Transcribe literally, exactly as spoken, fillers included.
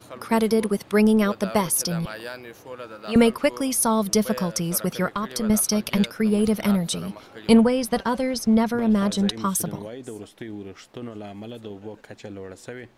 credited with bringing out the best in you. You may quickly solve difficulties with your optimistic and creative energy in ways that others never imagined possible.